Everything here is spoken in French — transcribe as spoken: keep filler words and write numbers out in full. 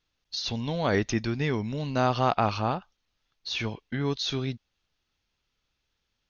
Son nom a été donné au mont Narahara sur Uotsuri.